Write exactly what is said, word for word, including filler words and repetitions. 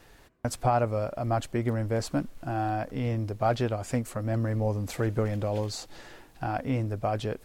That's part of a, a much bigger investment uh, in the budget. I think from memory more than three billion dollars uh, in the budget.